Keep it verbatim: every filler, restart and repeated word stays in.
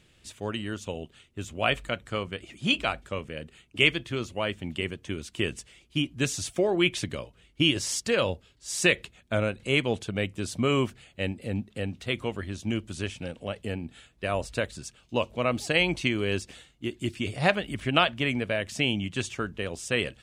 He's forty years old. His wife got COVID. He got COVID, gave it to his wife, and gave it to his kids. He. This is four weeks ago. He is still sick and unable to make this move and, and, and take over his new position in, in Dallas, Texas. Look, what I'm saying to you is, if you haven't, if you're not getting the vaccine, you just heard Dale say it.